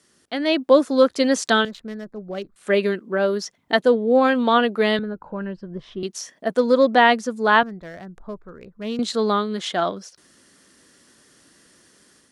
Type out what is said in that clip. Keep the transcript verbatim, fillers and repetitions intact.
And they both looked in astonishment at the white, fragrant rose, at the worn monogram in the corners of the sheets, at the little bags of lavender and potpourri ranged along the shelves.